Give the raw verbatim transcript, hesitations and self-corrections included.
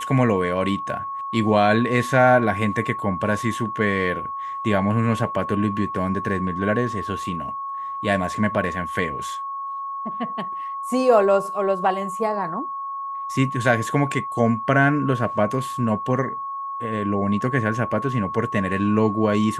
es como lo veo ahorita. Igual esa, la gente que compra así súper, digamos, unos zapatos Louis Vuitton de tres mil dólares, eso sí no. Y además que me parecen feos. Sí, o los, o los Balenciaga, ¿no? Sí, o sea, es como que compran los zapatos no por eh, lo bonito que sea el zapato, sino por tener el logo ahí